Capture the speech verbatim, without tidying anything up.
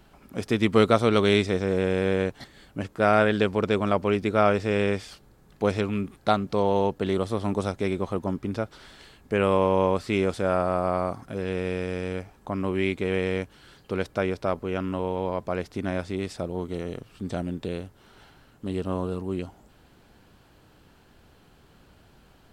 Este tipo de casos es lo que dices, eh, mezclar el deporte con la política a veces puede ser un tanto peligroso, son cosas que hay que coger con pinzas, pero sí, o sea, eh, cuando vi que todo el estadio estaba apoyando a Palestina y así, es algo que sinceramente me llenó de orgullo.